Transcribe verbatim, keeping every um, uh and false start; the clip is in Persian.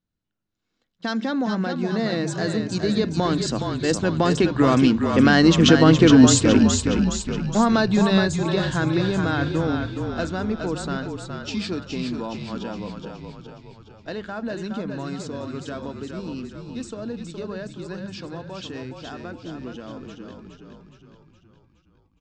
کم کم محمد یونس از این ایده یه بانک ساخت به اسم بانک گرامین که معنیش میشه بانک روستایی. محمد یونس میگه همه مردم از من میپرسن چی شد که این وام ها جواب داد. ولی قبل از اینکه ما این سوال رو جواب بدیم یه سوال دیگه باید تو ذهن شما باشه که اول اون رو جواب بدیم.